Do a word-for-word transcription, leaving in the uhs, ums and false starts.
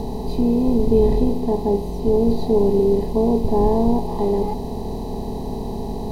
des réparations sur les remparts à la